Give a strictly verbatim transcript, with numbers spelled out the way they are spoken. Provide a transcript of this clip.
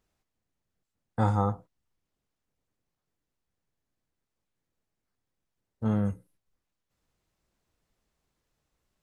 Aham. Hum.